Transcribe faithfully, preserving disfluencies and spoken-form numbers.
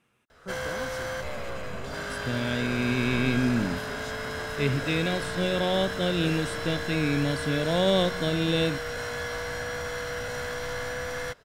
اهدنا الصراط المستقيم صراط الذين